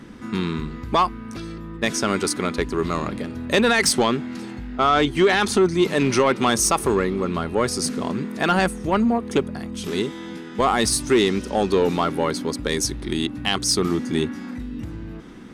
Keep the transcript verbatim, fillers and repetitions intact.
Hmm. Well, next time I'm just gonna take the Remora again. In the next one, uh, you absolutely enjoyed my suffering when my voice is gone. And I have one more clip actually, where I streamed, although my voice was basically absolutely